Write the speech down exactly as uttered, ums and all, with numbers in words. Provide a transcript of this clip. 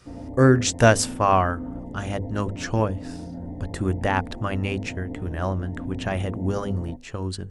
Urged thus far, I had no choice but to adapt my nature to an element which I had willingly chosen.